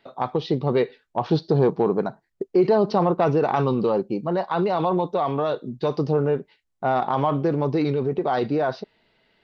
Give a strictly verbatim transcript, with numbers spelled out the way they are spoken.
আকস্মিক ভাবে অসুস্থ হয়ে পড়বে না। এটা হচ্ছে আমার কাজের আনন্দ আর কি। মানে আমি আমার মতো, আমরা যত ধরনের আহ, আমাদের মধ্যে ইনোভেটিভ আইডিয়া আসে